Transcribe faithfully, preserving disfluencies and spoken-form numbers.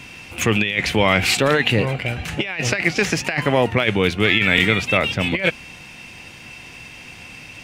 from the ex-wife. Starter kit. Oh, okay. Yeah, it's like it's just a stack of old Playboys, but you know, you got to start somewhere.